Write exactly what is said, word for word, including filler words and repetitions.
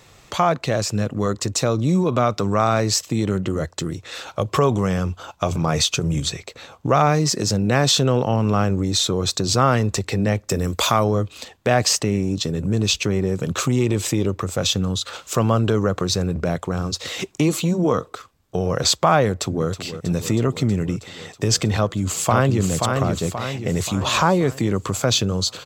podcast network to tell you about the Rise Theater Directory, a program of Maestra Music. Rise is a national online resource designed to connect and empower backstage and administrative and creative theater professionals from underrepresented backgrounds. If you work or aspire to work in the theater community, this can help you find your next project. And if you hire theater professionals,